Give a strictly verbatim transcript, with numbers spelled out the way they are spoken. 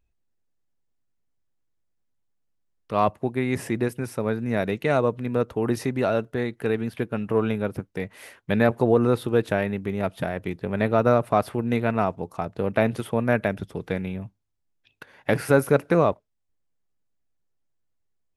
तो आपको क्या ये सीरियसनेस समझ नहीं आ रही क्या? आप अपनी मतलब थोड़ी सी भी आदत पे, क्रेविंग्स पे कंट्रोल नहीं कर सकते? मैंने आपको बोला था सुबह चाय नहीं पीनी, आप चाय पीते हो। मैंने कहा था फास्ट फूड नहीं खाना, आप वो खाते हो। टाइम से सोना है, टाइम से सोते नहीं हो। एक्सरसाइज करते हो आप?